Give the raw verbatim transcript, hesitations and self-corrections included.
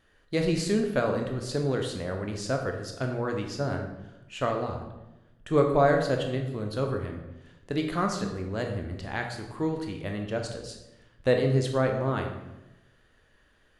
Yet he soon fell into a similar snare when he suffered his unworthy son, Charlot, to acquire such an influence over him that he constantly led him into acts of cruelty and injustice, that in his right mind